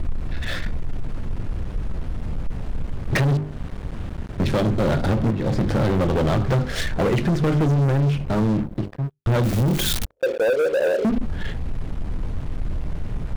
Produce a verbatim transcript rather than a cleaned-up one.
Kann ich, ich war, äh, habe nämlich auch die Tage mal darüber nachgedacht, aber ich bin zum Beispiel so ein Mensch, ähm, ich kann halt gut